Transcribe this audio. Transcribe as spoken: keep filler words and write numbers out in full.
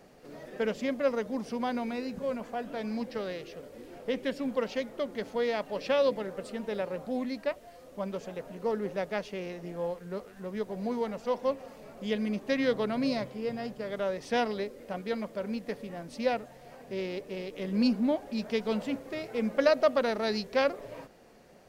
pero siempre el recurso humano médico nos falta en mucho de ello. Este es un proyecto que fue apoyado por el presidente de la República. Cuando se le explicó, Luis Lacalle, digo, lo, lo vio con muy buenos ojos, y el Ministerio de Economía, a quien hay que agradecerle, también nos permite financiar eh, eh, el mismo, y que consiste en plata para erradicar